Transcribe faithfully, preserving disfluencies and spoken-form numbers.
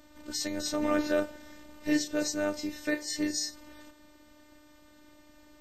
a singer-songwriter. His personality fits his